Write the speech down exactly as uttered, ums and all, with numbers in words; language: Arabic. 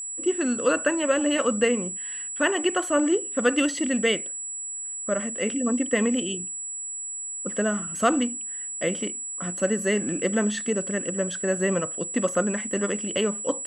انتي في الاوضه التانية بقى اللي هي قدامي. فانا جيت اصلي فبدي وشي للباب، فراحت قالت لي هو انتي بتعملي ايه؟ قلت لها هصلي. قالت لي هتصلي ازاي؟ القبله مش كده. قلت لها القبله مش كده ازاي؟ ما انا في اوضتي بصلي ناحيه الباب. قالت لي ايوه في اوضتك